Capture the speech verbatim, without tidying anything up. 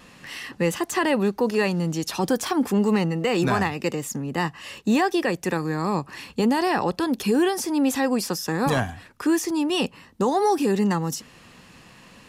왜 사찰에 물고기가 있는지 저도 참 궁금했는데 이번에 네. 알게 됐습니다. 이야기가 있더라고요. 옛날에 어떤 게으른 스님이 살고 있었어요. 네. 그 스님이 너무 게으른 나머지